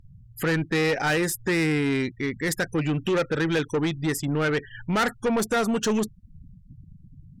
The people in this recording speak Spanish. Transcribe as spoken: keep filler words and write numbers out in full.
frente a este eh, esta coyuntura terrible del COVID diecinueve. Marc, ¿cómo estás? Mucho gusto.